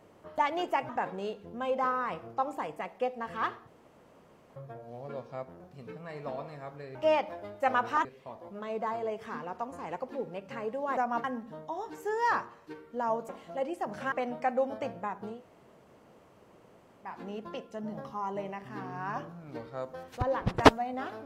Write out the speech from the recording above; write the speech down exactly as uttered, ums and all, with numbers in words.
และนี่แจ็คแบบนี้ไม่ได้ต้องใส่แจ็คเก็ตนะคะอ๋อเหรอครับเห็นข้างในร้อนไงครับเลยเกตจะมาพัดไม่ได้เลยค่ะเราต้องใส่แล้วก็ผูกเนคไทด้วยจะมาพันอ๋อเสื้อเราและที่สำคัญเป็นกระดุมติดแบบนี้แบบนี้ปิดจนถึงคอเลยนะคะเหรอครับวันหลังจำไว้นะ